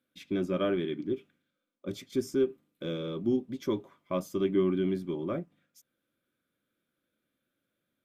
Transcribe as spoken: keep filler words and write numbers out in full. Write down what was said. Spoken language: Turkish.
ilişkine zarar verebilir. Açıkçası e, bu birçok hastada gördüğümüz bir olay.